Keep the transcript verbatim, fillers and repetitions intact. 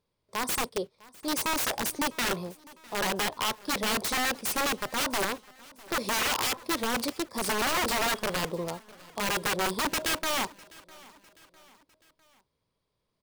बता सके कि इसमें से असली कौन है। और अगर आपके राज्य में किसी ने बता दिया तो हीरा आपके राज्य के खजाने में जमा करवा दूंगा, और अगर नहीं बता पाया